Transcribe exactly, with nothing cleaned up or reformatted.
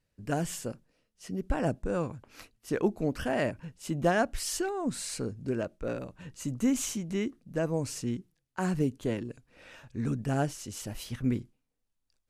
Das, ce n'est pas la peur, c'est au contraire, c'est dans l'absence de la peur, c'est décider d'avancer avec elle. L'audace, c'est s'affirmer.